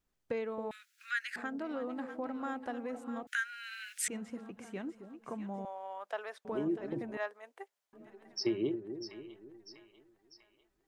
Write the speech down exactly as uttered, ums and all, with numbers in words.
pero manejándolo de una forma tal vez no tan ciencia ficción como tal vez pueda ser generalmente. Sí, sí, sí.